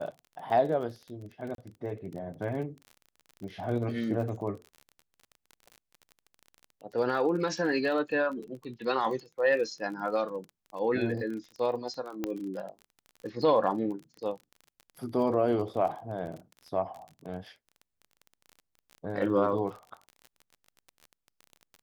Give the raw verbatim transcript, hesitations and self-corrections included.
حاجة بس مش حاجة بتتاكل، يعني فاهم؟ مش حاجة تروح امم تشتريها تاكلها. طب انا هقول مثلا اجابه كده ممكن تبان عبيطه شويه، بس يعني هجرب. هقول مم. الفطار مثلا وال... الفطار عموما الفطار. فطار، أيوة صح، آه، صح، ماشي. حلو آه، قوي. دور.